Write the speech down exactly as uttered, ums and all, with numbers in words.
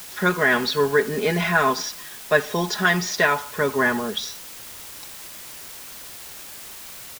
programs were written in-house by full-time staff programmers.